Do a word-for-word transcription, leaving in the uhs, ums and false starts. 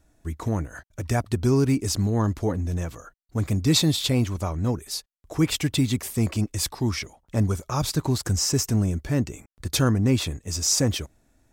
Recorner, adaptability is more important than ever. When conditions change without notice, quick strategic thinking is crucial. And with obstacles consistently impending, determination is essential.